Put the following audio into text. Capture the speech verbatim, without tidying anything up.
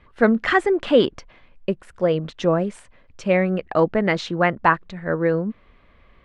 "From Cousin Kate!" exclaimed Joyce, tearing it open as she went back to her room.